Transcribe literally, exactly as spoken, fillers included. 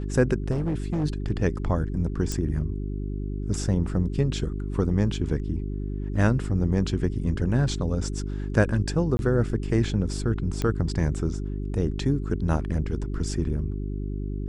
said that they refused to take part in the Presidium. The same from Kinchuk for the Mensheviki, and from the Mensheviki internationalists that until the verification of certain circumstances, they too could not enter the Presidium.